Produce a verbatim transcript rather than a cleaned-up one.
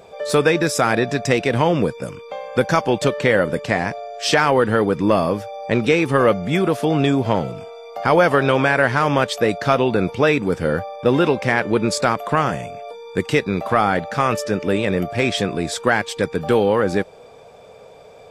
So they decided to take it home with them. The couple took care of the cat, showered her with love, and gave her a beautiful new home. However, no matter how much they cuddled and played with her, the little cat wouldn't stop crying. The kitten cried constantly and impatiently scratched at the door as if